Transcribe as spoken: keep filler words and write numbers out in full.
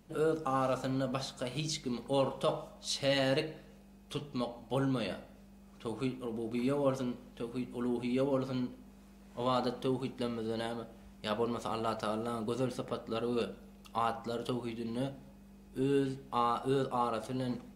öz arasynda başga hiç kim ortak şerik tutmak bolmaýar. Tawhid rububiyye bolsun, tawhid uluhiyye bolsun, ibadet tawhidlemizden näme? Ya bolmasa Allah Taala gözel sıfatlary we atlary tawhidini öz öz arasynyň